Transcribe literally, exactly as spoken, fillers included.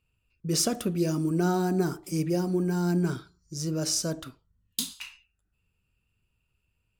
Bisatu bya munaana ebya munaana ziba ssatu.